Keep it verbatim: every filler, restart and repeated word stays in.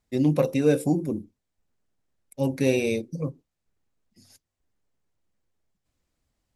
viendo un partido de fútbol. Aunque, bueno,